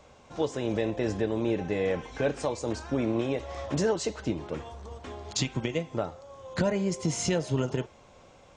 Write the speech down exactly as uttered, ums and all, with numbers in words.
Poți să inventezi denumiri de cărți sau să-mi spui mie, în general, ce cu tine, Tony? Ce cu mine? Da. Care este sensul între